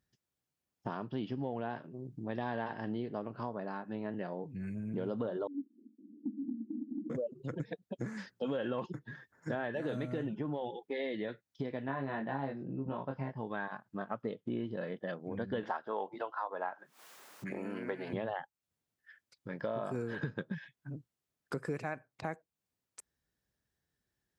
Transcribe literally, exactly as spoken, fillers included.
สามสี่ชั่วโมงแล้วไม่ได้ละอันนี้เราต้องเข้าไปละไม่งั้นเดี๋ยวเดี๋ยวระเบิดลงระเบิดลงได้ถ้าเกิดไม่เกินหนึ่งชั่วโมงโอเคเดี๋ยวเคลียร์กันหน้างานได้ลูกน้องก็แค่โทรมามาอัปเดตพี่เฉยแต่โหถ้าเกินสามชั่วโมงพี่ต้องเข้าไปละเป็นอย่างนี้แหละมันก็คือก็คือถ้าถ้า